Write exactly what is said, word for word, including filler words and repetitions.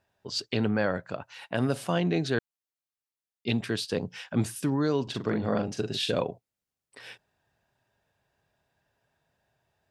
in America. And the findings are interesting. I'm thrilled to bring her onto the show.